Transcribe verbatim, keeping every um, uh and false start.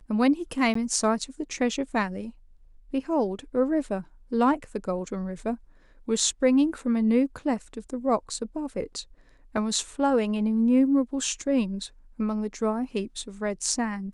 And when he came in sight of the treasure valley, behold, a river, like the golden river, was springing from a new cleft of the rocks above it, and was flowing in innumerable streams among the dry heaps of red sand.